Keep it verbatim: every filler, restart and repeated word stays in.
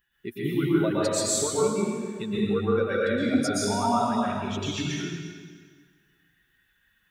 If you would like to support me in the work that I do as an online language teacher,